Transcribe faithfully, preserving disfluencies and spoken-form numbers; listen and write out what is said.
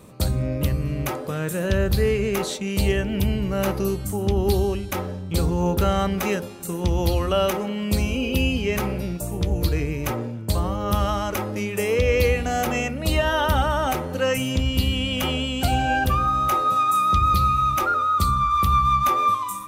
പരദേശിയെന്നതുപോൽ ലോകാന്ത്യത്തോളവും നീ എൻ കൂടെ പാർത്തിടേണമെൻ യാത്രയിൽ.